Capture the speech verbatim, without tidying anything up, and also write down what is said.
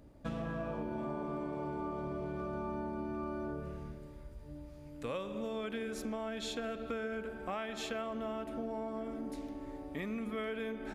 The Lord is my shepherd, I shall not want. In verdant